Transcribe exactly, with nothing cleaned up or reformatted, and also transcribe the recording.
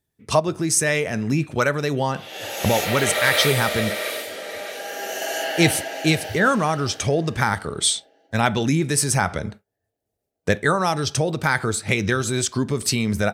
publicly say and leak whatever they want about what has actually happened. If if Aaron Rodgers told the Packers, and I believe this has happened, that Aaron Rodgers told the Packers, hey, there's this group of teams that